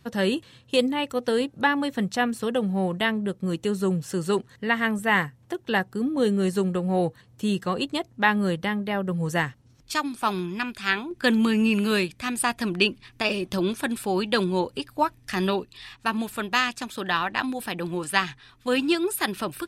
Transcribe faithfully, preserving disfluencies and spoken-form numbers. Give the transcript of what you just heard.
cho thấy hiện nay có tới ba mươi phần trăm số đồng hồ đang được người tiêu dùng sử dụng là hàng giả, tức là cứ mười người dùng đồng hồ thì có ít nhất ba người đang đeo đồng hồ giả. Trong vòng năm tháng, gần mười nghìn người tham gia thẩm định tại hệ thống phân phối đồng hồ Xwatt Hà Nội và một phần ba trong số đó đã mua phải đồng hồ giả với những sản phẩm phức